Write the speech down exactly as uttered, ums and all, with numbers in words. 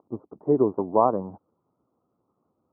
Those potatoes are rotting.